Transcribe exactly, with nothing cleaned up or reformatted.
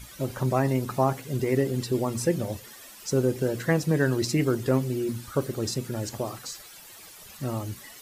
of combining clock and data into one signal so that the transmitter and receiver don't need perfectly synchronized clocks. Um,